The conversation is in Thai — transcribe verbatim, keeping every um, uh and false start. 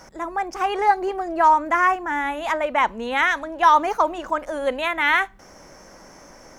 แล้วมันใช่เรื่องที่มึงยอมได้ไหมอะไรแบบนี้มึงยอมให้เขามีคนอื่นเนี่ยนะ